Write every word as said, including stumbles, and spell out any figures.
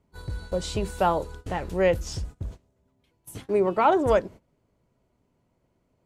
but she felt that Rich, I mean, regardless of what